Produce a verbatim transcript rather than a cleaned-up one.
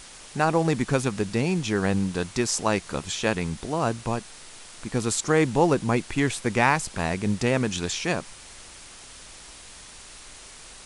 not only because of the danger and a dislike of shedding blood, but because a stray bullet might pierce the gas bag and damage the ship.